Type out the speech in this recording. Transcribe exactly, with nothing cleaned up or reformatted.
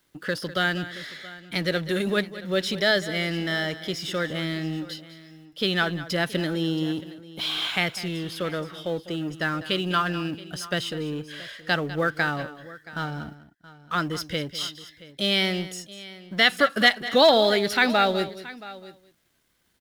Crystal Dunn ended up doing what what she does, and uh, Casey Short and Katie Naughton definitely had to sort of hold things down. Katie Naughton especially got a workout uh, on this pitch, and that for, that goal that you're talking about with